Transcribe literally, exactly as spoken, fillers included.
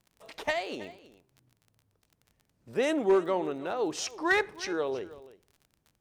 came. Then we're going to know scripturally